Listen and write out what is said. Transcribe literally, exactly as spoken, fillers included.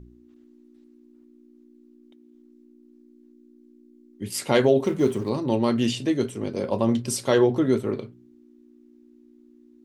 Skywalker götürdü lan. Normal bir işi de götürmedi. Adam gitti Skywalker götürdü.